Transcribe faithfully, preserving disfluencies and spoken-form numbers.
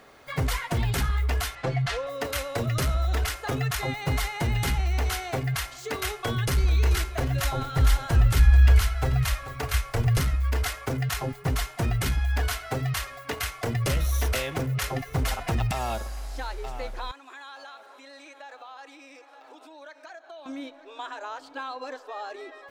महाराष्ट्रावर स्वारी।